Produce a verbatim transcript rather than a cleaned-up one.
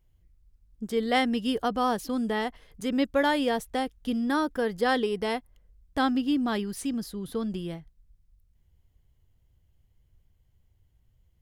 जेल्लै मिगी अभास होंदा ऐ जे में पढ़ाई आस्तै किन्ना कर्जा लेदा ऐ तां मिगी मायूसी मसूस होंदी ऐ।